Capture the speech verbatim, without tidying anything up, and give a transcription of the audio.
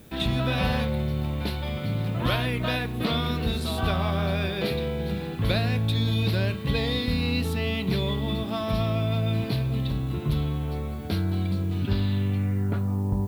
You back, right back from the start, back to that place in your heart.